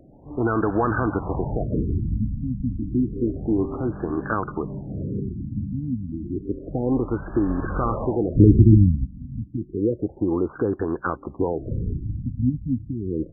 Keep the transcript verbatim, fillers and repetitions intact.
In under one hundredth of a second, boosts steel coating outward. It would expand at a speed faster than a floating, the rocket fuel escaping out the job.